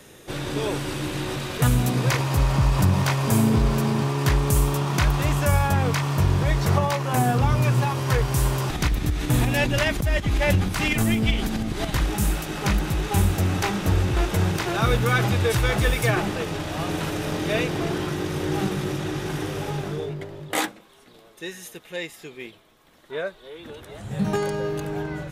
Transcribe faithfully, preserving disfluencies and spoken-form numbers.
On the left side you can see Ricky. Now we drive to the Berkeley-Gärtli. Okay? This is the place to be. Yeah? Very good, yeah. Yeah.